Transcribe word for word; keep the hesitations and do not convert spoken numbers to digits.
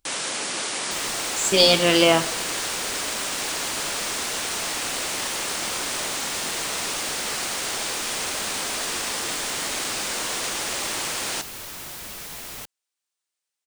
Sí, en realidad.